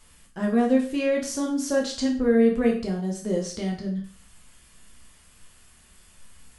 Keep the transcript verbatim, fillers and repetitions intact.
I rather feared some such temporary breakdown as this, Danton.